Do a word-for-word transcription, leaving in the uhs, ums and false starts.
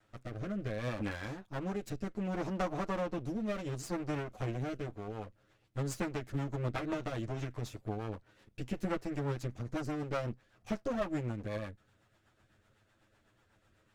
같다고 하는데 네. 아무리 재택근무를 한다고 하더라도 누군가는 연수생들 관리해야 되고 연수생들 교육은 날마다 이루어질 것이고 빅히트 같은 경우에 지금 방탄소년단 활동하고 있는데